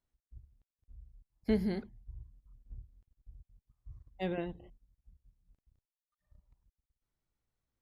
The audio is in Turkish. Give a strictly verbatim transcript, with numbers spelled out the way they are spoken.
Hı hı. Evet.